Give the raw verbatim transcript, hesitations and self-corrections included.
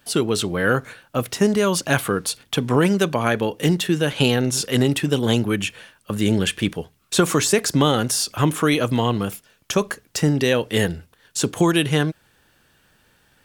also was aware of Tyndale's efforts to bring the Bible into the hands and into the language of the English people. So for six months, Humphrey of Monmouth took Tyndale in, supported him.